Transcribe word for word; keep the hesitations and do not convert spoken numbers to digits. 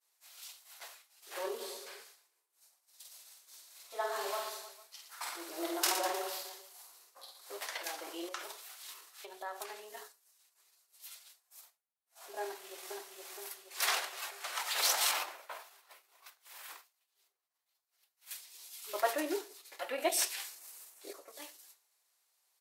Tulis. Ilang hawas. Hindi naman lang magawas. Ito, grabe init ito. Pinatapon na nila. Sobrang nakikita ba, nakikita ba, nakikita ba. Babadoy, no? Babadoy, guys. Hindi ko to tayo.